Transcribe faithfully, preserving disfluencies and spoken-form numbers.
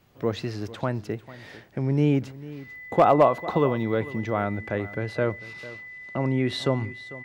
brush. This is a twenty, and we need quite a lot of colour when you're working dry on the paper, so I'm going to use some